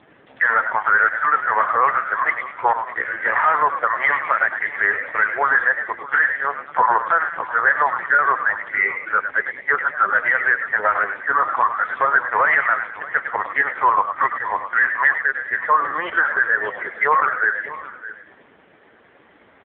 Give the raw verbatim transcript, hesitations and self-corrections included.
en la Confederación de Trabajadores de México el llamado también para que se regulen estos precios. Por lo tanto, se ven obligados en que las peticiones salariales en las revisiones contractuales se vayan al quince por ciento en los próximos tres meses, que son miles de negociaciones de